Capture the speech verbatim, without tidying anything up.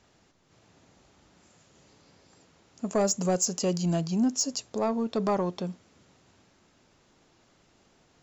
ваз двадцать один одиннадцать плавают обороты